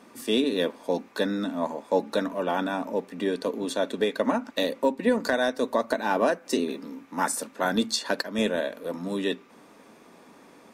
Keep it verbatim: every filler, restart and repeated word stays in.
fi hooggan olaanaa O P D O ta'uusaatu beekama. O P D O'n karaa tokko akka dhaabaatti maaster pilaanichi haqameera yommuu